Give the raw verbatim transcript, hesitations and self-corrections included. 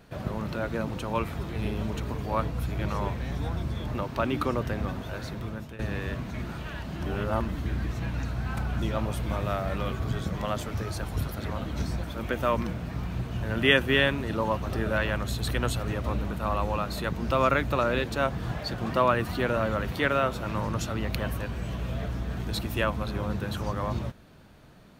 Pero bueno, todavía queda mucho golf y mucho por jugar, así que no, no pánico no tengo, es simplemente me dan, digamos, mala, pues eso, mala suerte que sea justo esta semana. Pues he empezado en el diez bien y luego a partir de ahí ya no sé, es que no sabía por dónde empezaba la bola. Si apuntaba recto a la derecha, si apuntaba a la izquierda iba a la izquierda, o sea, no, no sabía qué hacer. Desquiciados básicamente, es como acabamos.